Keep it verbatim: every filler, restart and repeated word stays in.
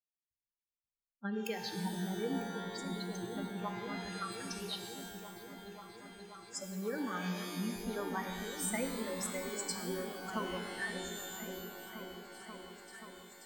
On a guess, we had a head-in conversation because we don't want the confrontation. So in your mind, you feel like saying those things to your coworkers.